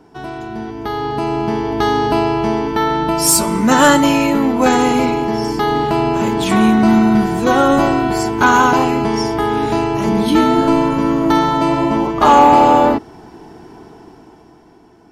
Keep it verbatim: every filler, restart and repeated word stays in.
So many ways I dream of those eyes, and you are